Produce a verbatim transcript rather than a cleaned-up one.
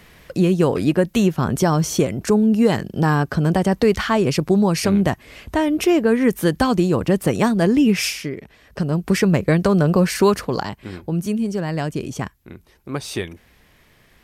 也有一个地方叫显忠院，那可能大家对它也是不陌生的，但这个日子到底有着怎样的历史，可能不是每个人都能够说出来。我们今天就来了解一下。嗯，那么显